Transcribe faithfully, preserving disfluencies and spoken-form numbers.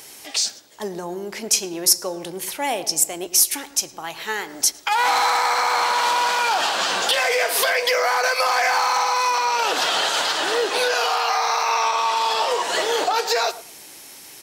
A long, continuous golden thread is then extracted by hand. Ah! Get your finger out of my arm! No! I just...